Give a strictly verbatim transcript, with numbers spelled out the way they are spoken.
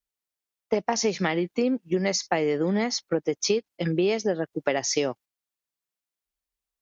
Té passeig marítim i un espai de dunes protegit en vies de recuperació.